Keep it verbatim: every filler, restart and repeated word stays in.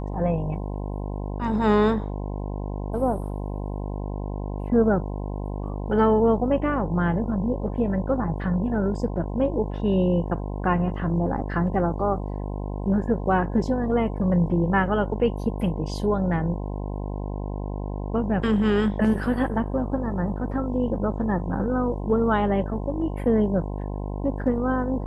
อะไรอย่างเงี้ยอ่าฮะแล้วแบบคือแบบเราเราก็ไม่กล้าออกมาด้วยความที่โอเคมันก็หลายครั้งที่เรารู้สึกแบบไม่โอเคกับการกระทำหลายๆครั้งแต่เราก็รู้สึกว่าคือช่วงแรกๆคือมันดีมากก็เราก็ไปคิดถึงในช่วงนั้นว่าแบบอือฮึเออเขารักเราขนาดนั้นเขาทำดีกับเราขนาดนั้นเราโวยวายอะไรเขาก็ไม่เคยแบบไม่เคยว่าไม่